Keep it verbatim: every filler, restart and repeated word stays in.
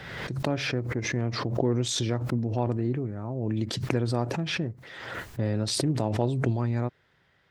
Ne kadar şey yapıyorsun yani, çok öyle sıcak bir buhar değil o ya. O likitleri zaten şey, e, nasıl diyeyim, daha fazla duman yarat.